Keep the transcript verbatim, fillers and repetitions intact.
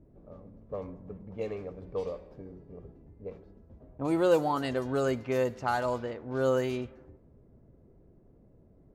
um, from the beginning of his build-up to you know, the games. And we really wanted a really good title that really